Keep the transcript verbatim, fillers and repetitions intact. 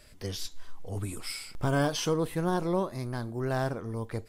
Es obvious. Para solucionarlo en Angular lo que